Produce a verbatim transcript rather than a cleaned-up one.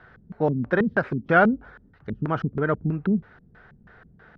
con treinta Zuchan, que suma sus primeros puntos